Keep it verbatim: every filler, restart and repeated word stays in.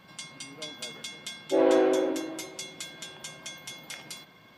You don't have it.